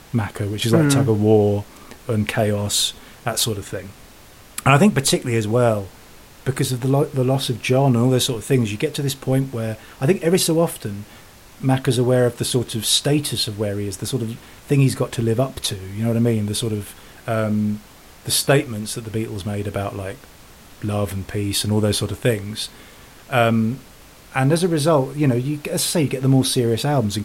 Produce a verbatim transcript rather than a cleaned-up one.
Mako, which is like mm. tug of war and chaos, that sort of thing. And I think particularly as well, because of the lo- the loss of John and all those sort of things, you get to this point where I think every so often Mako's aware of the sort of status of where he is, the sort of thing he's got to live up to, you know what I mean? The sort of um, the statements that the Beatles made about like love and peace and all those sort of things. Um, and as a result, you know, you as I say, you get the more serious albums, and